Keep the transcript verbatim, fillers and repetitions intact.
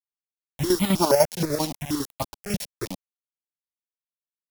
Users are often ones who use a touchscreen.